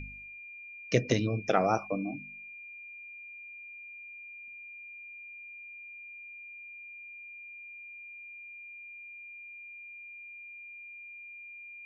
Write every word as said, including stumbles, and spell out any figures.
que tenga un trabajo, ¿no?